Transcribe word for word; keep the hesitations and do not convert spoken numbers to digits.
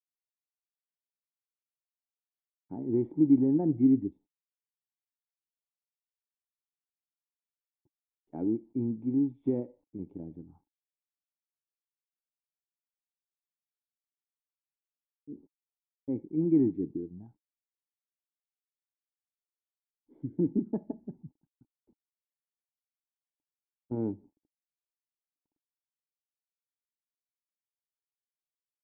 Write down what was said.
Yani resmi dillerinden biridir. Yani İngilizce mi ki acaba? Peki, İngilizce diyorum ya. Evet.